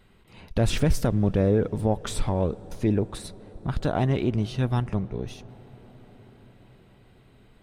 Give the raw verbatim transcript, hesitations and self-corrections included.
Das Schwestermodell Vauxhall Velux machte eine ähnliche Wandlung durch.